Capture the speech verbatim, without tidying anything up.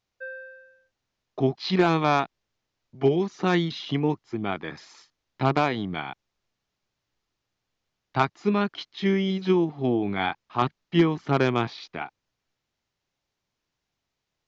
こちらは防災下妻です。ただいま竜巻注意情報が発表されました。